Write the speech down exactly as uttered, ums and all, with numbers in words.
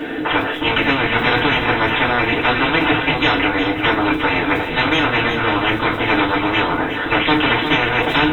Indica i operatori internazionali attualmente spingiati all'interno del paese, nemmeno nelle zone colpite dall'alluvione.